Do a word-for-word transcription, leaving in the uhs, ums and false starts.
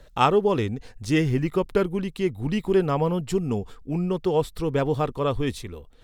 আরও বলেন যে, হেলিকপ্টারগুলিকে গুলি করে নামানোর জন্য উন্নত অস্ত্র ব্যবহার করা হয়েছিল।